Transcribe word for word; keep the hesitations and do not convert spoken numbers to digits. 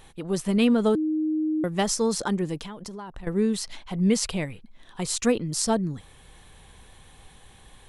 It was the name of those vessels under the Count de la Pérouse had miscarried. I straightened suddenly.